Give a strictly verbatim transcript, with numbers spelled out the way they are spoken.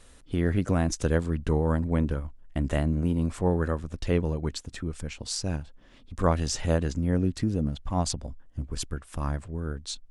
Here he glanced at every door and window, and then, leaning forward over the table at which the two officials sat, he brought his head as nearly to them as possible and whispered five words.